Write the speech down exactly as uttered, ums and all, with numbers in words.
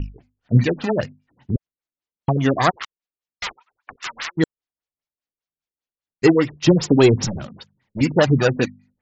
And guess what? On your it works just the way it sounds. You just have to go to